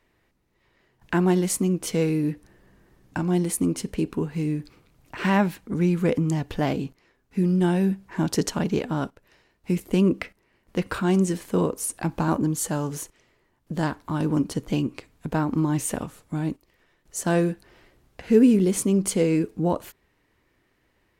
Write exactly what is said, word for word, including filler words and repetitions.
Am I listening to, am I listening to people who have rewritten their play, who know how to tidy it up, who think the kinds of thoughts about themselves that I want to think about myself, right? So who are you listening to? What